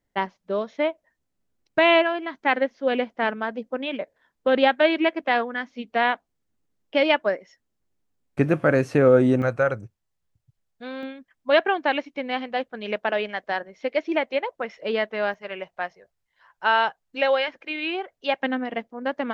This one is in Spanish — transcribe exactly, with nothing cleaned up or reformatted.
las doce, pero en las tardes suele estar más disponible. Podría pedirle que te haga una cita. ¿Qué día puedes? ¿Qué te parece hoy en la tarde? Mm, voy a preguntarle si tiene agenda disponible para hoy en la tarde. Sé que si la tiene, pues ella te va a hacer el espacio. Ah, le voy a escribir y apenas me responda, te